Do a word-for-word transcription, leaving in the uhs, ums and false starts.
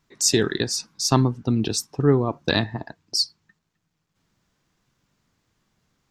quite serious, some of them just threw up their hands.